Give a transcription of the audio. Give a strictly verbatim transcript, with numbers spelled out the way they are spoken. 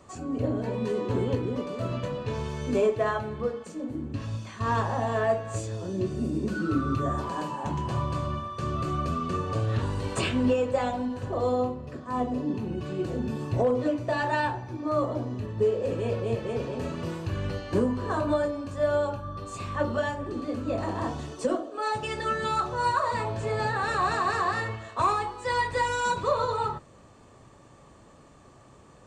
내 담보증 다쳐낸다. 장례장터 가는 길은 오늘따라 먼데 누가 먼저 잡았느냐 조막에 눌러앉아